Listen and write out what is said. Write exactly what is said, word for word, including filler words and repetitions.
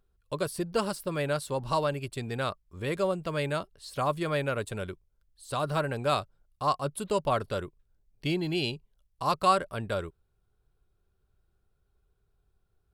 ఒక సిద్ధహస్తమైన స్వభావానికి చెందిన వేగవంతమైన, శ్రావ్యమైన రచనలు, సాధారణంగా ఆ అచ్చుతో పాడతారు, దీనిని ఆకార్ అంటారు.